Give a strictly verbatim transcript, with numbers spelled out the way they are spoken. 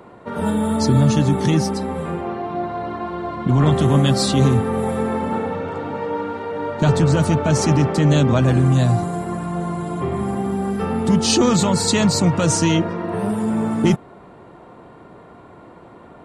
Seigneur Jésus-Christ, nous voulons te remercier, car tu nous as fait passer des ténèbres à la lumière. Toutes choses anciennes sont passées,